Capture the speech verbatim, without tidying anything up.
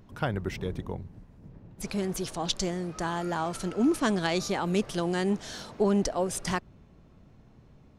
keine Bestätigung. Sie können sich vorstellen, da laufen umfangreiche Ermittlungen und aus Takt